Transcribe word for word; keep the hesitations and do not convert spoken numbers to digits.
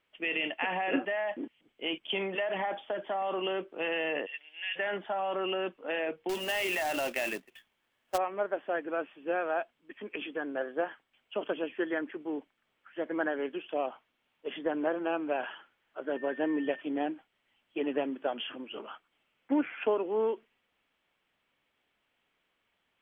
verin. Əhərdə e, kimlər həbsə çağırılıb, e, nədən çağırılıb, e, bu nə ilə əlaqəlidir? Salamlar və saygılar sizə və bütün eşidənlərinizə. Çox təşəkkür edirəm ki, bu fürsəti mənə verdinizsə, eşidənlərlə və Azərbaycan milləti ilə yenidən bir danışığımız ola. Bu sorğu